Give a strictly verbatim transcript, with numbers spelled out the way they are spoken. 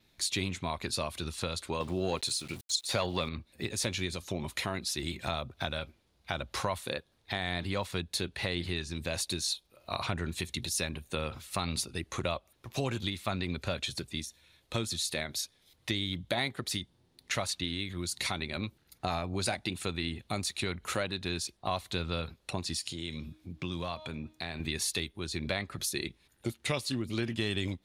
exchange markets after the First World War to sort of sell them essentially as a form of currency uh, at a at a profit. And he offered to pay his investors one hundred fifty percent of the funds that they put up, purportedly funding the purchase of these postage stamps. The bankruptcy trustee, who was Cunningham, uh, was acting for the unsecured creditors after the Ponzi scheme blew up and, and the estate was in bankruptcy. The trustee was litigating